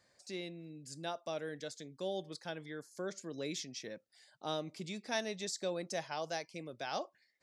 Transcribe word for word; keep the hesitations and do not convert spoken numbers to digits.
Justin's Nut Butter and Justin Gold was kind of your first relationship. Um, could you kind of just go into how that came about?